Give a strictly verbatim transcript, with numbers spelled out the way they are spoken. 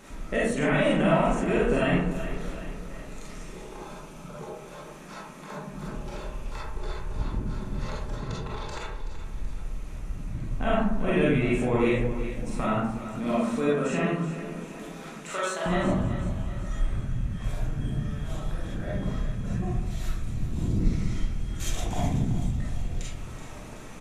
It's drained, no, that's a good thing. Ah, we W D forty, it's fine. You want to flip a change? First hand.